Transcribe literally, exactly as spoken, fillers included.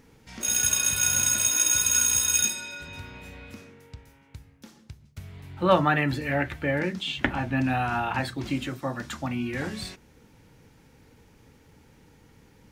Hello, my name is Eric Berridge. I've been a high school teacher for over twenty years.